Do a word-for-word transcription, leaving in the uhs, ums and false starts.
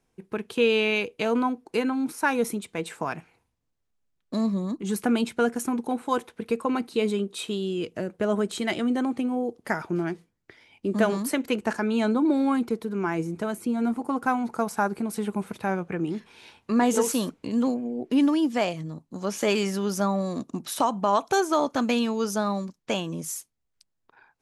Porque eu não, eu não saio assim de pé de fora. Uhum. Justamente pela questão do conforto. Porque como aqui a gente, ah, pela rotina, eu ainda não tenho carro, não é? Então, Uhum. sempre tem que estar caminhando muito e tudo mais. Então, assim, eu não vou colocar um calçado que não seja confortável pra mim. E Mas eu, assim, no, e no inverno, vocês usam só botas ou também usam tênis?